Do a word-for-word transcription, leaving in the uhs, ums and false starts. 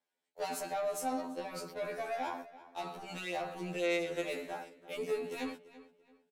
Quan s'acaba el saldo, donem el sector de càrrega al punt de, al punt de, de venda. E intentem